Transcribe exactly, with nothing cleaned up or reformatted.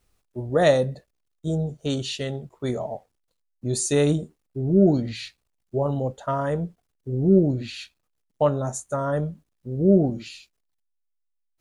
red in Haitian Creole. You say rouge. One more time, rouge. One last time, rouge.